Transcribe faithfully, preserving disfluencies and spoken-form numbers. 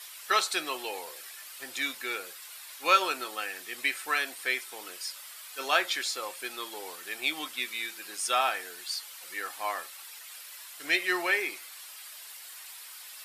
Trust in the Lord, and do good. Dwell in the land, and befriend faithfulness. Delight yourself in the Lord, and he will give you the desires of your heart. Commit your way